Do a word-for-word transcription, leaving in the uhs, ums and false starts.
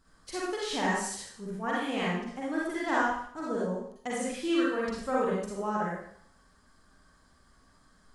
took the chest with one hand and lifted it up a little as if he were going to throw it into the water.